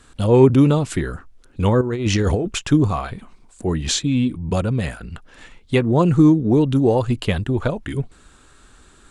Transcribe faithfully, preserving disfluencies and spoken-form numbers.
No, do not fear, nor raise your hopes too high, for you see but a man, yet one who will do all he can to help you.